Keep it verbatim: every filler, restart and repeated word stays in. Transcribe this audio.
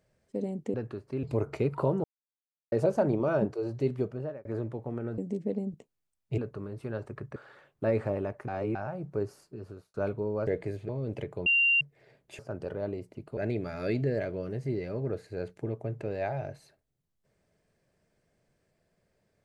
diferente, de tu estilo. ¿Por qué? ¿Cómo? Esa es animada, entonces di- yo pensaría que es un poco menos. es diferente. Y lo tú mencionaste que te- la hija de la caída, y pues eso es algo bastante que es ¿no? entre comillas, bastante realístico, animado y de dragones y de ogros, eso es puro cuento de hadas.